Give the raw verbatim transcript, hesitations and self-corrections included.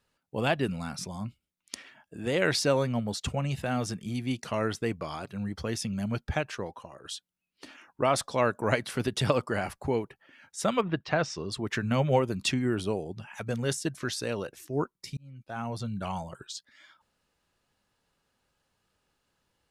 Well, that didn't last long. They are selling almost twenty thousand E V cars they bought and replacing them with petrol cars. Ross Clark writes for The Telegraph, quote, some of the Teslas, which are no more than two years old, have been listed for sale at fourteen thousand dollars.